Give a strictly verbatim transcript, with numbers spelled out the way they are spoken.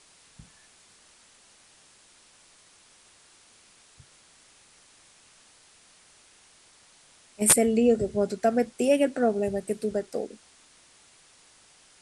Es el lío que cuando tú estás metida en el problema es que tú ves todo.